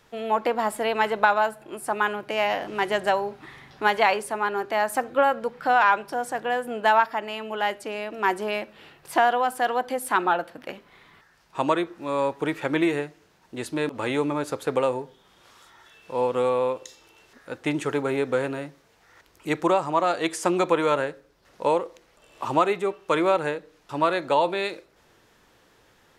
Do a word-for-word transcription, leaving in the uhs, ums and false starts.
मोठे भासरे माझे बाबा समान होते, माझ्या जाऊ माझ्या आई समान होत्या. सगळं दुःख आमचं सगळं दवाखाने मुलाचे माझे सर्व सर्व ते सांभाळत होते. हमारी पूरी फैमिली है जिसमें भाइयों में मैं सबसे बड़ा हूँ और तीन छोटे भाई बहन है. ये पूरा हमारा एक संघ परिवार है और हमारी जो परिवार है हमारे गांव में